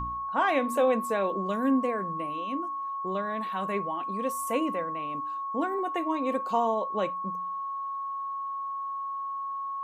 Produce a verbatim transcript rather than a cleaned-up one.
Hi, I'm so-and-so. Learn their name. Learn how they want you to say their name. Learn what they want you to call, like...